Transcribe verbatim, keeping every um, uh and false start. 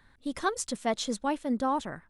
He comes to fetch his wife and daughter.